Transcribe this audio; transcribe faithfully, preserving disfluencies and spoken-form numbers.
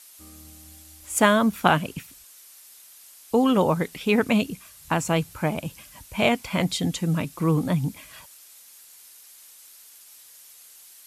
Psalm five. O Lord, hear me as I pray. Pay attention to my groaning.